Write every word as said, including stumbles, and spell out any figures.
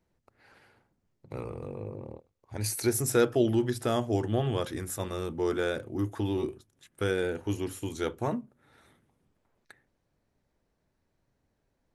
Ee, Hani stresin sebep olduğu bir tane hormon var insanı böyle uykulu ve huzursuz yapan.